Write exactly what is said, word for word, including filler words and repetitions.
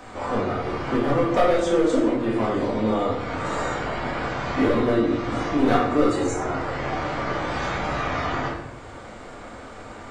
他们大概就这种地方有那么有那么一两个阶层。